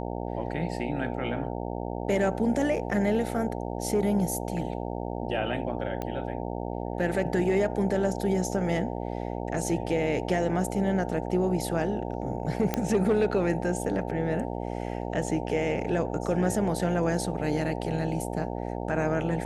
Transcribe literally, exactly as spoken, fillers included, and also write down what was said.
Ok, sí, no hay problema. Pero apúntale An Elephant Sitting Still. Ya la encontré, aquí la tengo. Perfecto, yo ya apunté las tuyas también. Así que, que además tienen atractivo visual, según lo comentaste la primera. Así que lo, con sí. más emoción la voy a subrayar aquí en la lista para verla el